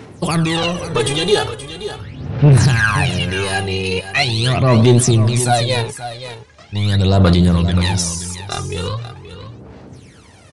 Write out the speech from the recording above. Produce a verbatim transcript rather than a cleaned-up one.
Untuk ambil bajunya dia. Nah, ini dia nih. Ayo Robin Cindy sayang. Ini adalah bajunya Robin, guys. Kita ambil.